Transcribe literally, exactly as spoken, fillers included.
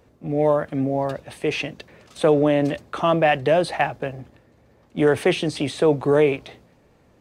more and more efficient. So when combat does happen, your efficiency is so great